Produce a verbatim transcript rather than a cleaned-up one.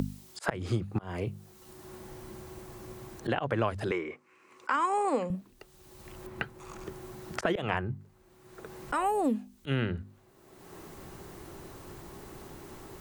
ใส่หีบไม้แล้วเอาไปลอยทะเลเอ้าซะอย่างนั้นเอ้าอืม